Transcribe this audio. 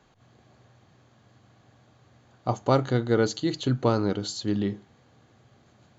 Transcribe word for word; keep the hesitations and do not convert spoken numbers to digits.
а в парках городских тюльпаны расцвели